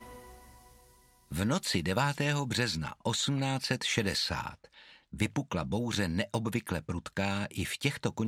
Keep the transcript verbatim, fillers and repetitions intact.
V noci devátého března osmnáct set šedesát vypukla bouře neobvykle prudká i v těchto